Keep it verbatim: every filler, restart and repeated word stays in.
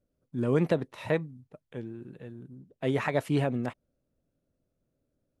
لو انت بتحب ال... ال... اي حاجه فيها من